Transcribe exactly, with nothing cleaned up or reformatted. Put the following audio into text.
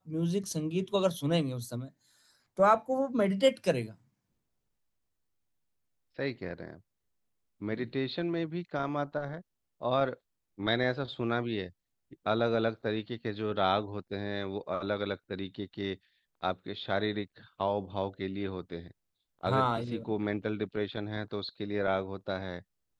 Music संगीत को अगर सुनेंगे उस समय तो आपको वो मेडिटेट करेगा। सही कह रहे हैं, मेडिटेशन में भी काम आता है। और मैंने ऐसा सुना भी है कि अलग अलग तरीके के जो राग होते हैं वो अलग अलग तरीके के आपके शारीरिक हाव भाव के लिए होते हैं। अगर हाँ किसी ये को मेंटल डिप्रेशन है तो उसके लिए राग होता है,